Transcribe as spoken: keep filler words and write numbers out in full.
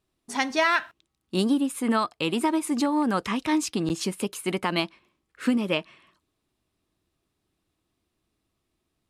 参加。イギリスのエリザベス女王の戴冠式に出席するため、船で